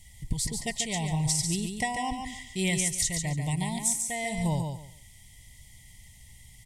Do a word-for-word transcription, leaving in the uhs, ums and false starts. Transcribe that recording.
Posluchači, já vás vítám, je středa dvanáctého